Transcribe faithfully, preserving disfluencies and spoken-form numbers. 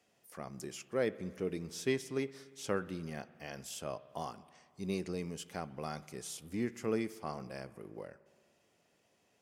from this grape, including Sicily, Sardinia, and so on. In Italy, Muscat Blanc is virtually found everywhere.